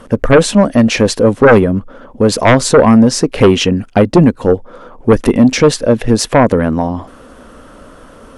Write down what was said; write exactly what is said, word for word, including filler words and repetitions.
The personal interest of William was also on this occasion identical with the interest of his father-in-law.